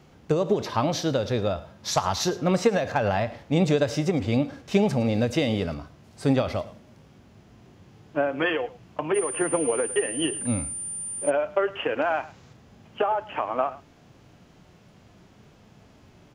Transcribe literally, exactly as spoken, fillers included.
得不偿失的这个傻事。那么现在看来，您觉得习近平听从您的建议了吗，孙教授？呃，没有，没有听从我的建议。嗯。呃，而且呢，加强了